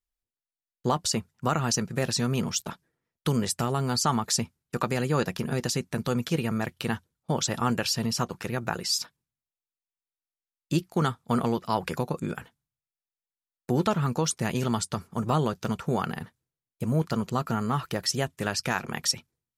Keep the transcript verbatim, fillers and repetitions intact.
Lapsi, varhaisempi versio minusta, tunnistaa langan samaksi, joka vielä joitakin öitä sitten toimi kirjanmerkkinä H C Andersenin satukirjan välissä. Ikkuna on ollut auki koko yön. Puutarhan kostea ilmasto on valloittanut huoneen ja muuttanut lakanan nahkeaksi jättiläiskäärmeeksi,